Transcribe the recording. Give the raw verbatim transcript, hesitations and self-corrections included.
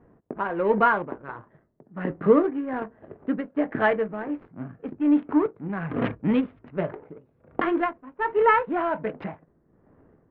Hallo, Barbara. Walpurgia, du bist ja kreideweiß. Hm. Ist dir nicht gut? Nein, nicht wirklich. Ein Glas Wasser vielleicht? Ja, bitte.